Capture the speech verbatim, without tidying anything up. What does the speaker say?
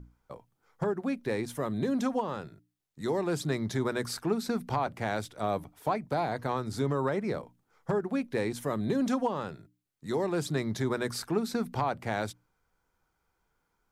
Heard weekdays from noon to one. You're listening to an exclusive podcast of Fight Back on Zoomer Radio. Heard weekdays from noon to one. You're listening to an exclusive podcast